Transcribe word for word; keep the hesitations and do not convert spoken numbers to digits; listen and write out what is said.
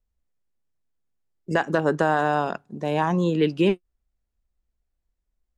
لا ده ده ده يعني للجيم.